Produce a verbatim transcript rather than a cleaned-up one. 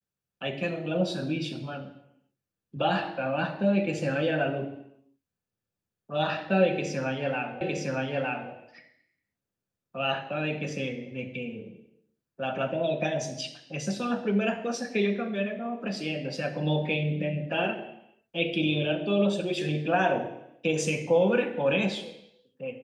Hay que arreglar los servicios, mano. Basta, basta de que se vaya la luz. Basta de que se vaya el agua, de que se vaya el agua. Basta de que se, de que la plata no alcance, chicos. Esas son las primeras cosas que yo cambiaré como presidente. O sea, como que intentar equilibrar todos los servicios. Y claro, que se cobre por eso.